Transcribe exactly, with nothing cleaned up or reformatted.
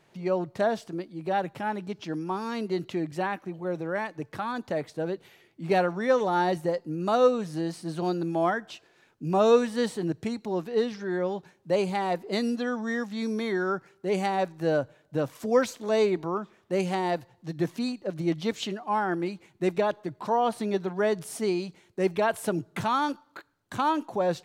the Old Testament, you got to kind of get your mind into exactly where they're at, the context of it. You got to realize that Moses is on the march. Moses and the people of Israel, they have in their rearview mirror, they have the, the forced labor, they have the defeat of the Egyptian army, they've got the crossing of the Red Sea, they've got some con conquest